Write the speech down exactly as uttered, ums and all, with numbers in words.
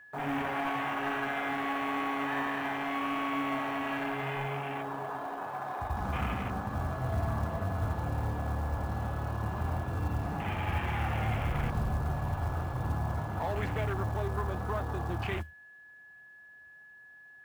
Always better to play from in front than to chase.